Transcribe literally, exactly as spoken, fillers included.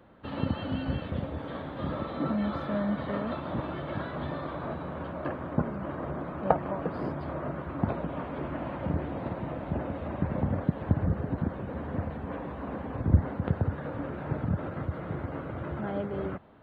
Messenger Lacoste. My baby.